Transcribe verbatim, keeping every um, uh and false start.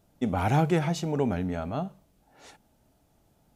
이 말하게 하심으로 말미암아